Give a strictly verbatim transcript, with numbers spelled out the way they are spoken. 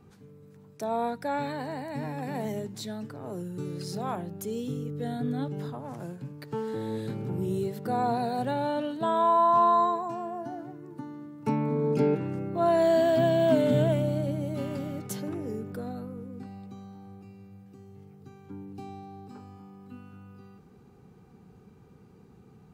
Dark-eyed junkos are deep in the park. We've got a long way to go.